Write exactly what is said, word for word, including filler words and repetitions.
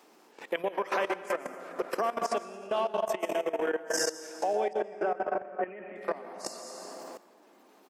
And what we're hiding from. The promise of novelty, in other words, always ends up an empty promise.